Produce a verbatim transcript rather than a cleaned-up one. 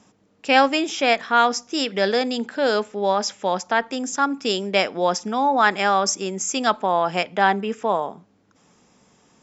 Calvin shared how steep the learning curve was for starting something that was no one else in Singapore had done before